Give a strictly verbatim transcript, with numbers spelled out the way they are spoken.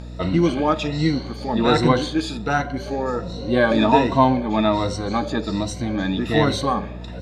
Um, he was watching you perform. He was watch this is back before. Yeah, in, in Hong Kong when I was uh, not yet a Muslim, and he before came. Islam.